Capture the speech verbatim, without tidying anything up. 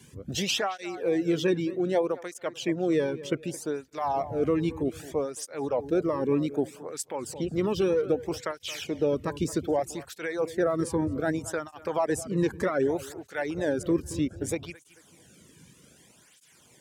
Dzisiaj, jeżeli Unia Europejska przyjmuje przepisy dla rolników z Europy, dla rolników z Polski, nie może dopuszczać do takiej sytuacji, w której otwierane są granice na towary z innych krajów, z Ukrainy, z Turcji, z Egiptu.